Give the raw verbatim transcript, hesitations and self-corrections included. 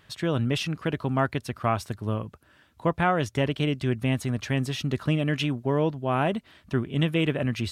industrial and mission-critical markets across the globe. CorePower is dedicated to advancing the transition to clean energy worldwide through innovative energy